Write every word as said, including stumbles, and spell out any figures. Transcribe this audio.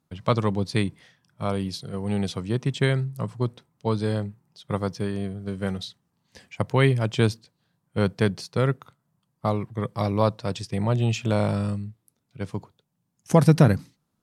Deci patru roboței ai Uniunii Sovietice au făcut poze suprafeței de Venus. Și apoi acest Ted Sturck a, a luat aceste imagini și le-a refăcut. Foarte tare.